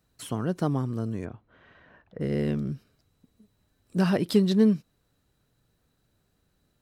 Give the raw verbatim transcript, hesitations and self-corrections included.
sonra tamamlanıyor. Ee, daha ikincinin